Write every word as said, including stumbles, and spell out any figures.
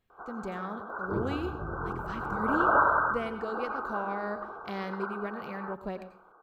them down early, like five thirty, then go get in the car and maybe run an errand real quick,